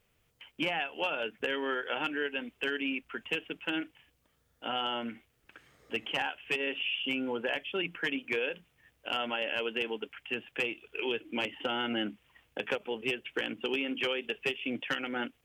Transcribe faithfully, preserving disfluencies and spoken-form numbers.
Yeah, it was. There were one hundred thirty participants. Um, the catfishing was actually pretty good. Um, I, I was able to participate with my son and a couple of his friends, so we enjoyed the fishing tournament.